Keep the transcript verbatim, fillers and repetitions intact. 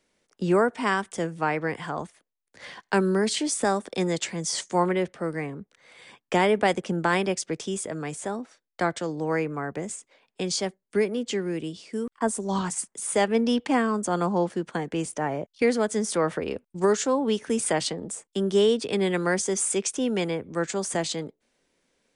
your path to vibrant health. Immerse yourself in the transformative program, guided by the combined expertise of myself, Doctor Lori Marbas, and Chef Brittany Giroudi, who has lost seventy pounds on a whole food plant-based diet. Here's what's in store for you. Virtual weekly sessions. Engage in an immersive sixty minute virtual session